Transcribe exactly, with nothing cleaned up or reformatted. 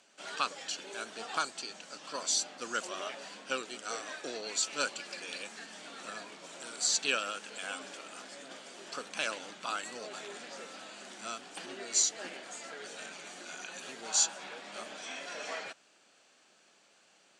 punt, and we punted across the river, holding our oars vertically, uh, uh, steered and uh, propelled by Norman. Uh, he was, uh, he was um,